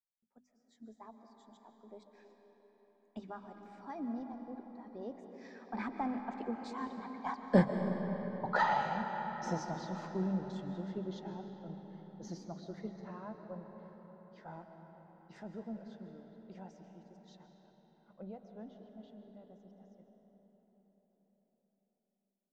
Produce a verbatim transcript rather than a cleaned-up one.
Putz, hast du schon gesaugt, hast du schon Staub gewischt? Ich war heute voll mega gut unterwegs und habe dann auf die Uhr geschaut und habe gedacht, äh, okay, es ist noch so früh und du hast schon so viel geschafft und es ist noch so viel Tag und ich war, die Verwirrung ist schon los. Ich weiß nicht, wie ich das geschafft habe. Und jetzt wünsche ich mir schon wieder, dass ich das jetzt